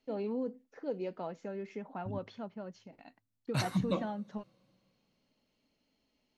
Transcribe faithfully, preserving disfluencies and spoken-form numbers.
有一幕特别搞笑，就是还我嗯票票权，就把秋香从